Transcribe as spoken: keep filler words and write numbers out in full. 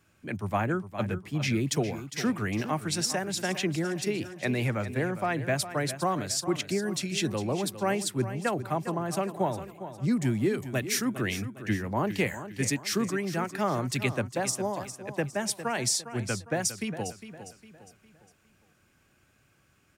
and provider of the P G A Tour. TruGreen offers a satisfaction guarantee, and they have a verified best price promise, which guarantees you the lowest price with no compromise on quality. You do you. Let TruGreen do your lawn care. Visit True Green dot com to get the best lawn at the best price with the best people.